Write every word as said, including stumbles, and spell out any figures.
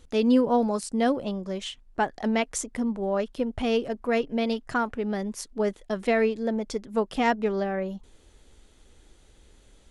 They knew almost no English, but a Mexican boy can pay a great many compliments with a very limited vocabulary.